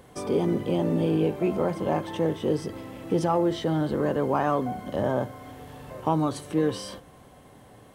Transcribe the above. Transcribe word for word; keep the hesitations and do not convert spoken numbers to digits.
In, in the Greek Orthodox churches, he's always shown as a rather wild, uh, almost fierce